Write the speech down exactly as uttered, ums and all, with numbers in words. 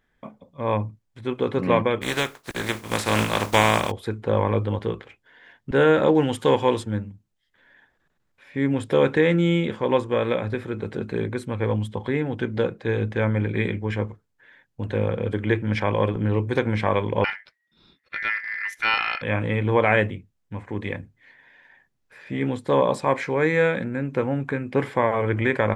اه بتبدأ تطلع امم. بقى بإيدك تجيب مثلا أربعة أو ستة أو على قد ما تقدر. ده أول مستوى خالص منه. في مستوى تاني خلاص بقى لا هتفرد ت- ت- جسمك هيبقى مستقيم وتبدأ ت- تعمل الايه البوش اب، وانت رجليك مش على الأرض، من ركبتك مش على الأرض، يعني ايه اللي هو العادي المفروض يعني. في مستوى أصعب شوية إن أنت ممكن ترفع رجليك على